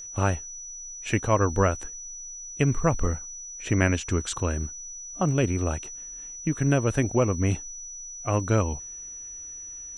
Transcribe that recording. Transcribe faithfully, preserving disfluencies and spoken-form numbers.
I... She caught her breath. Improper, she managed to exclaim. Unladylike. You can never think well of me. I'll go.